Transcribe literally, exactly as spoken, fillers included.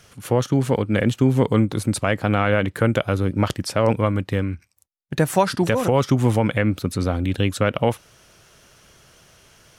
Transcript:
Vorstufe und eine Endstufe und ist ein Zweikanal, die könnte, also macht die Zerrung immer mit dem mit der Vorstufe? Der Vorstufe vom Amp sozusagen, die trägt so weit auf.